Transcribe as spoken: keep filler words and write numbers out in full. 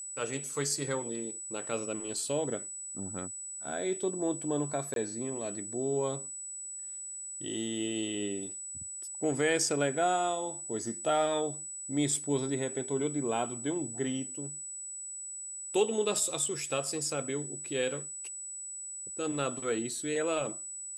A gente foi se reunir na casa da minha sogra, Aham. aí todo mundo tomando um cafezinho lá de boa e conversa legal, coisa e tal. Minha esposa de repente olhou de lado, deu um grito, todo mundo ass- assustado sem saber o o que era, que danado é isso, e ela